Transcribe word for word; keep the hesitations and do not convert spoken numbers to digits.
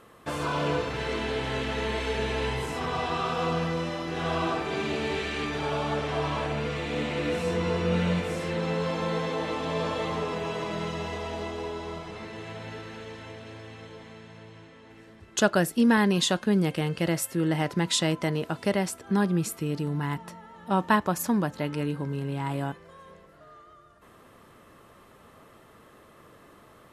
Csak az imán és a könnyeken keresztül lehet megsejteni a kereszt nagy misztériumát. A pápa szombatreggeli homíliája.